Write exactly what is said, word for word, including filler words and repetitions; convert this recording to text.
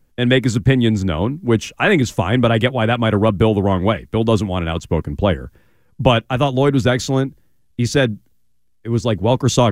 and make his opinions known, which I think is fine, but I get why that might have rubbed Bill the wrong way. Bill doesn't want an outspoken player. But I thought Lloyd was excellent. He said it was like Welker saw